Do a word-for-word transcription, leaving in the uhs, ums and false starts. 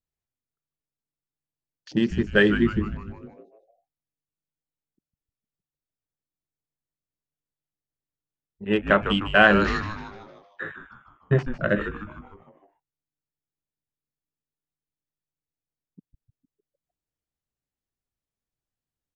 Sí, sí, está difícil. Eh, capital. A ver,